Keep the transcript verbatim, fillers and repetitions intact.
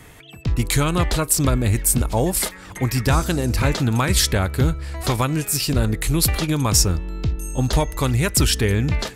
Die Körner platzen beim Erhitzen auf und die darin enthaltene Maisstärke verwandelt sich in eine knusprige Masse. Um Popcorn herzustellen,